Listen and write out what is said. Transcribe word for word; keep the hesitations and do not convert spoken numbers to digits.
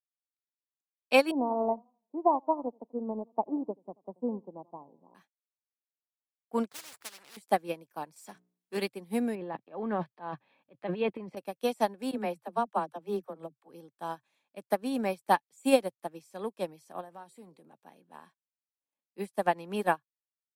Elinalle hyvää kahdeksankymmentäyhdeksättä syntymäpäivää. Kun kilstelin ystävieni kanssa, yritin hymyillä ja unohtaa, että vietin sekä kesän viimeistä vapaata viikonloppuiltaa, että viimeistä siedettävissä lukemissa olevaa syntymäpäivää. Ystäväni Mira